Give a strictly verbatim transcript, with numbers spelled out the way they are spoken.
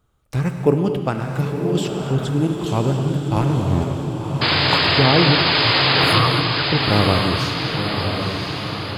ترک کورمُت پناہ گاہ اوس کھوژوٕنٮ۪ن خوابن ہُند عالم ہیوٗ، اکھ جاے ییتہِ تراوان ٲسۍ۔